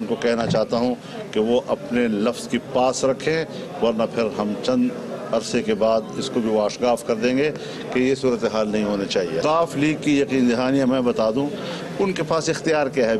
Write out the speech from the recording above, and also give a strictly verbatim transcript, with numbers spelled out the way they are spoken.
उनको कहना चाहता हूं कि वो अपने लफ्ज़ की पास रखें, वरना फिर हम चंद अरसे के बाद इसको भी वाशगाफ कर देंगे कि ये सूरत हाल नहीं होनी चाहिए। काफ लीग की यकीन दहानी मैं बता दूं, उनके पास इख्तियार क्या है।